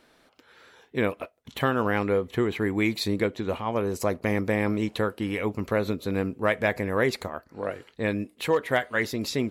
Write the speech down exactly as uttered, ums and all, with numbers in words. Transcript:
you know, a turnaround of two or three weeks, and you go through the holidays, it's like bam, bam, eat turkey, open presents, and then right back in a race car. Right. And short track racing seems